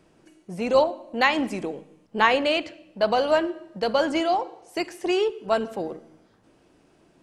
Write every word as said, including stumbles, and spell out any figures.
zero nine zero nine eight one one zero zero six three one four.